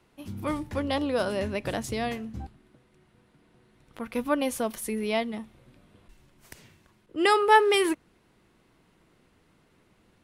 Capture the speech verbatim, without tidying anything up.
Por poner algo de decoración. ¿Por qué pones obsidiana? ¡No mames!